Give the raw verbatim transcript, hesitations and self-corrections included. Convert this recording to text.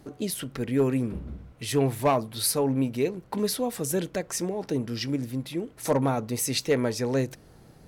e Superiorim. João Valdo Saulo Miguel começou a fazer taxi-moto em dois mil e vinte e um, formado em sistemas elétricos